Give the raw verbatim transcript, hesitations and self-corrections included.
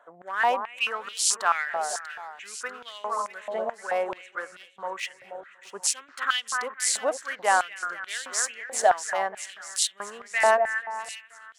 The wide field of stars, drooping low and lifting away with rhythmic motion, would sometimes dip swiftly down to the very sea itself and, swinging back,